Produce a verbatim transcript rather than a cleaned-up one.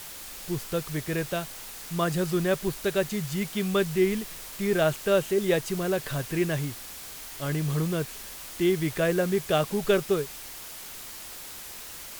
पुस्तक विक्रेता माझ्या जुन्या पुस्तकाची जी किंमत देईल ती रास्त असेल याची मला खात्री नाही आणि म्हणूनच ते विकायला मी का कू करतोय.